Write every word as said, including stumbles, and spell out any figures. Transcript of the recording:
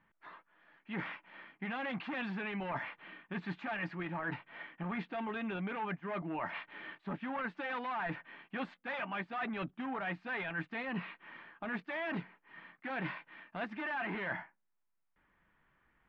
You're, you're not in Kansas anymore. This is China, sweetheart, and we stumbled into the middle of a drug war. So if you want to stay alive, you'll stay at my side and you'll do what I say, understand? Understand? Good. Now let's get out of here.